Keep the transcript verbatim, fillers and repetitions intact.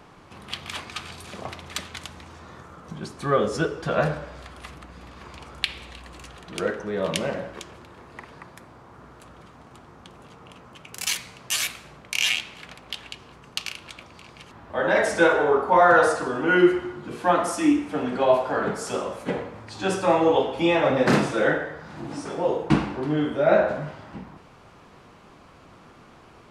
Just throw a zip tie directly on there. Our next step will require us to remove the front seat from the golf cart itself. It's just on little piano hinges there, so we'll remove that.